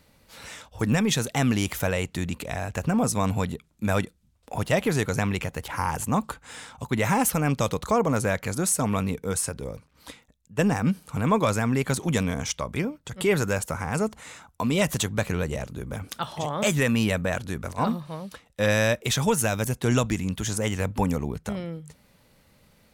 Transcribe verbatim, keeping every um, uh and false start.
hogy nem is az emlék felejtődik el. Tehát nem az van, hogy, mert hogy hogyha elképzeljük az emléket egy háznak, akkor ugye a ház, ha nem tartott karban, az elkezd összeomlani, összedől. De nem, hanem maga az emlék az ugyanolyan stabil, csak képzeld ezt a házat, ami egyszer csak bekerül egy erdőbe. Aha. És egyre mélyebb erdőbe van, Aha. és a hozzávezető labirintus az egyre bonyolultabb. Hmm.